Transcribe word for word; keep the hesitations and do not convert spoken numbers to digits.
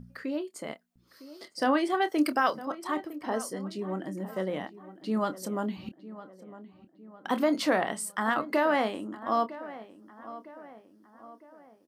create it. So I want you to have a think about what type of person do you want as an affiliate. Do you want someone who adventurous and outgoing, or